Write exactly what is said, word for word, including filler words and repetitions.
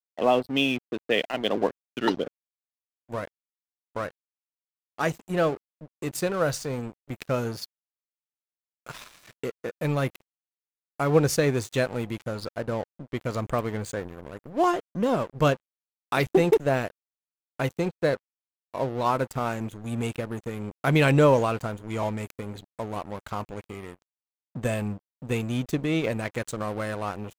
allows me to say, I'm going to work through this. Right. Right. I, you know, it's interesting because, it, and like, I want to say this gently because I don't, because I'm probably going to say, and you're like, what? No. But I think that, I think that a lot of times we make everything, I mean, I know a lot of times we all make things a lot more complicated than they need to be, and that gets in our way a lot, and